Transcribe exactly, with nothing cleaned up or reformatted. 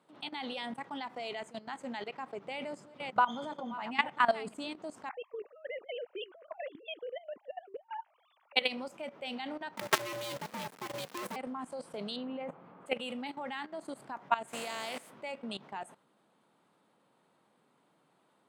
En alianza con la Federación Nacional de Cafeteros, vamos a acompañar a doscientos cafeteros. Queremos que tengan una posibilidad de ser más sostenibles, seguir mejorando sus capacidades técnicas.